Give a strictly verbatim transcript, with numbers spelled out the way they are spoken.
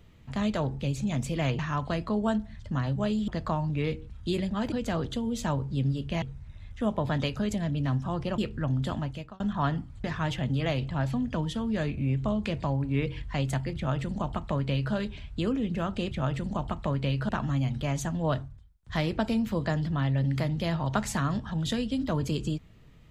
街道幾千人撤離，夏季高溫同埋威脅嘅降雨，而另外一啲區就遭受炎熱嘅。中國部分地區正係面臨破紀錄葉農作物嘅乾旱。下旬以嚟，颱風杜蘇芮餘波嘅暴雨係襲擊咗中國北部地區，擾亂咗幾咗中國北部地區百萬人嘅生活。喺北京附近同埋鄰近嘅河北省，洪水已經導致至